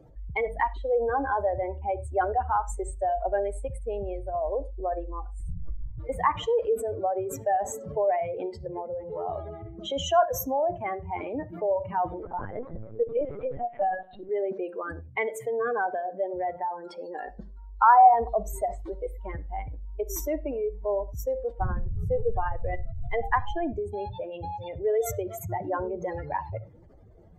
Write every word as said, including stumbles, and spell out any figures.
And it's actually none other than Kate's younger half-sister of only sixteen years old, Lottie Moss. This actually isn't Lottie's first foray into the modelling world. She shot a smaller campaign for Calvin Klein, but this is her first really big one, and it's for none other than Red Valentino. I am obsessed with this campaign. It's super youthful, super fun, super vibrant, and it's actually Disney themed, and it really speaks to that younger demographic.